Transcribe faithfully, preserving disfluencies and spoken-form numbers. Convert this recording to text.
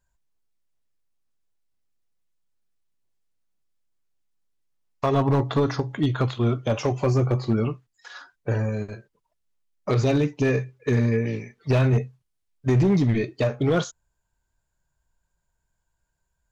Sana bu noktada çok iyi katılıyorum. Yani çok fazla katılıyorum. Ee, Özellikle e, yani dediğin gibi yani üniversite